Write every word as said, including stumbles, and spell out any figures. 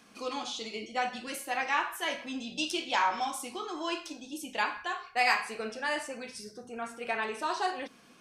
conosce l'identità di questa ragazza e quindi vi chiediamo, secondo voi chi, di chi si tratta? Ragazzi, continuate a seguirci su tutti i nostri canali social.